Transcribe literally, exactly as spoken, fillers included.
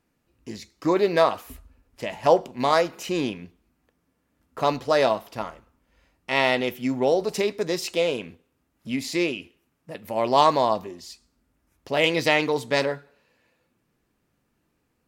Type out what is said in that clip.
is good enough to help my team come playoff time. And if you roll the tape of this game, you see that Varlamov is playing his angles better.